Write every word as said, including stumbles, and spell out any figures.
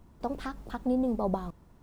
ต้องพักพักนิดนึงเบาๆ